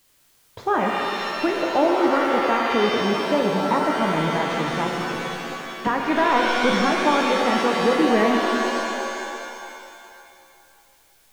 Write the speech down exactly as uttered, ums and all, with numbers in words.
Plus, Prince only works with factories in the state and ethical manufacturing practices. Pack your bags with high-quality essentials you'll be wearing